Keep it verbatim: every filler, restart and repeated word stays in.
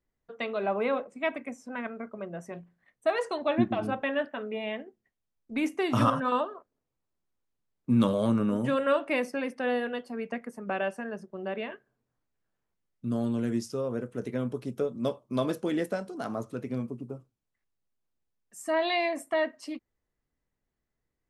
tengo, la voy a... Fíjate que esa es una gran recomendación. ¿Sabes con cuál me pasó Ujú. apenas también? ¿Viste Ajá. Juno? No, no, no. Juno, que es la historia de una chavita que se embaraza en la secundaria. No, no lo he visto. A ver, platícame un poquito. No, no me spoilees tanto, nada más platícame un poquito. Sale esta chica